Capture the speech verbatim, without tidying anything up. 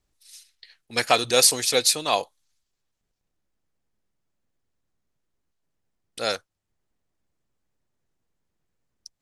o mercado de ações tradicional. É,